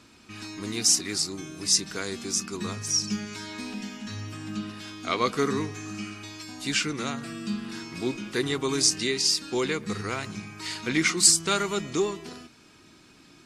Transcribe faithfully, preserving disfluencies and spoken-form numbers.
мне слезу высекает из глаз. А вокруг тишина, будто не было здесь поля брани, лишь у старого дота